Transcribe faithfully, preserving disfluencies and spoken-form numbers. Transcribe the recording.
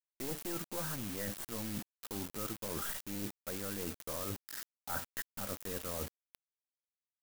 Beth yw'r gwahaniaeth rhwng powdr golchi biolegol ac arferol?